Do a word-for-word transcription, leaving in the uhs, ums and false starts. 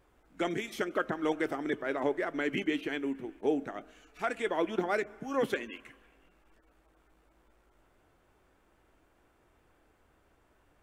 गंभीर संकट हम लोगों के सामने पैदा हो गया। मैं भी बेचैन उठू हो उठा। हर के बावजूद हमारे पूर्व सैनिक